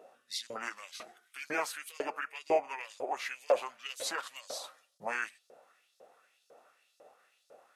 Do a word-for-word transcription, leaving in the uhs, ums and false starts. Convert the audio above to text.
земли нашей. Пример святого преподобного очень важен для всех нас. Мы